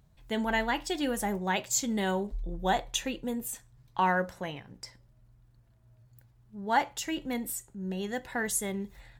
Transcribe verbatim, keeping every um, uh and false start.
then what I like to do is I like to know what treatments are planned. What treatments may the person